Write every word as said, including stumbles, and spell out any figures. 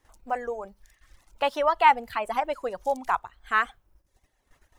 บอลลูนแกคิดว่าแกเป็นใครจะให้ไปคุยกับผู้กำกับอะฮะ